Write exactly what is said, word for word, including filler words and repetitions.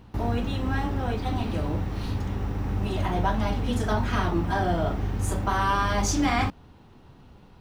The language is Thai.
โอ้ยดีมากเลยถ้าไงเดี๋ยวมีอะไรบ้างไงที่พี่จะต้องทำเออสปาใช่ไหม